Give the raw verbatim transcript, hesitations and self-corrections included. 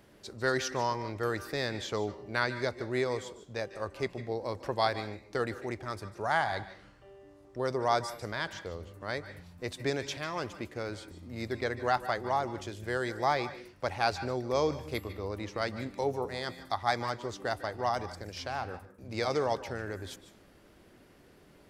It's very strong and very thin, so now you got the reels that are capable of providing thirty, forty pounds of drag. Where are the rods to match those, right? It's been a challenge because you either get a graphite rod, which is very light, but has no load capabilities, right? You over-amp a high modulus graphite rod, it's gonna shatter. The other alternative is